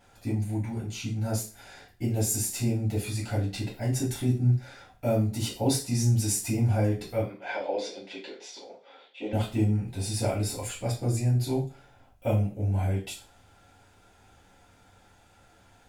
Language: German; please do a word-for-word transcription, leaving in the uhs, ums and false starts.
dem, wo du entschieden hast, in das System der Physikalität einzutreten, ähm, dich aus diesem System halt ähm, herausentwickelst. So. Je nachdem, das ist ja alles auf Spaß basierend so, ähm, um halt